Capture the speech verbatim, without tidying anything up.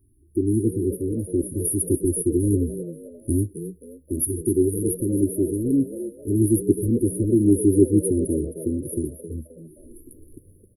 Die Liebe, die wir sagen, das ist der beste Wein. Das ist der Wein, das kann man nicht so sagen, aber es ist bekannt, dass Saddam nicht so gut sein darf.